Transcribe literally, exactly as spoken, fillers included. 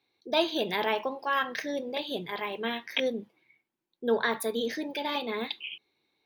ได้เห็นอะไรกว้างๆขึ้น ได้เห็นอะไรมากขึ้น หนูอาจจะดีขึ้นก็ได้นะ